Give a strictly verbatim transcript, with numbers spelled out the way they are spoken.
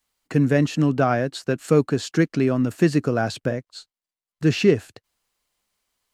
conventional diets that focus strictly on the physical aspects, the shift